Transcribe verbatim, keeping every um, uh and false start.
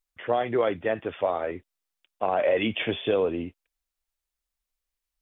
trying to identify uh, at each facility